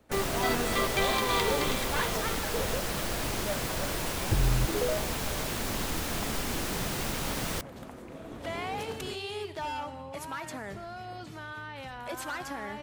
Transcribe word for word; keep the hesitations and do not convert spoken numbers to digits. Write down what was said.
Baby, go. It's my turn. It's my turn.